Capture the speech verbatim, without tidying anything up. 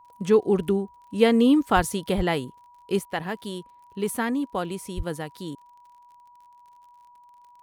جو اردو یا نیم فارسی کہلائی اس طرح کی لسانی پالیسی وضع کی ۔